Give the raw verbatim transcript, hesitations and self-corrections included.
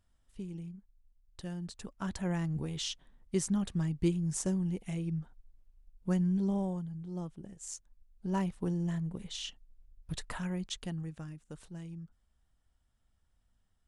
Feeling, turned to utter anguish, is not my being's only aim. When lorn and loveless, life will languish, but courage can revive the flame.